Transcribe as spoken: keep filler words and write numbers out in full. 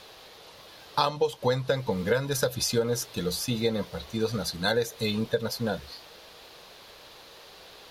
Ambos cuentan con grandes aficiones que los siguen en partidos nacionales e internacionales.